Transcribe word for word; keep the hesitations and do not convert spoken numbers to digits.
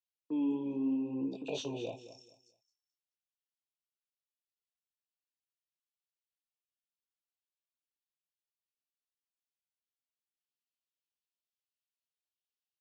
mm, resumida.